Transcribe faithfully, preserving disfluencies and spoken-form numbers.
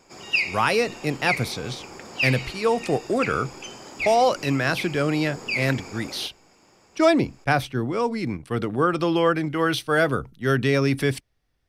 riot in Ephesus, an appeal for order, Paul in Macedonia and Greece. Join me, Pastor Will Whedon, for the word of the Lord endures forever, your daily fifteen.